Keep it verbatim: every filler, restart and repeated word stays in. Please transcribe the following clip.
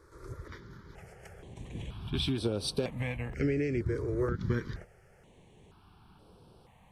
Just use a step bit, or I mean any bit will work, but